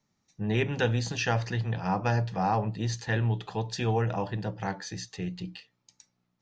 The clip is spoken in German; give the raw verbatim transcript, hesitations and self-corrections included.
Neben der wissenschaftlichen Arbeit war und ist Helmut Koziol auch in der Praxis tätig.